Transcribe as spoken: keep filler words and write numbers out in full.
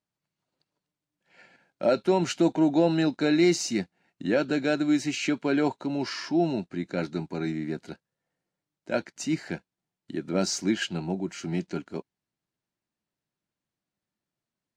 О том, что кругом мелколесье, я догадываюсь еще по легкому шуму при каждом порыве ветра. Так тихо, едва слышно, могут шуметь только